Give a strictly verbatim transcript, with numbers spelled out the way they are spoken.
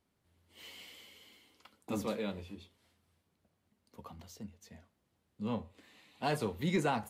Das Gut. war eher nicht ich. Wo kommt das denn jetzt her? So, also, wie gesagt,